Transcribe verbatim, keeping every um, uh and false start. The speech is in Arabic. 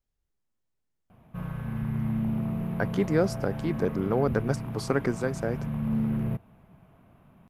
اكيد يا اسطى، اكيد اللي هو ده الناس بتبص لك ازاي ساعتها.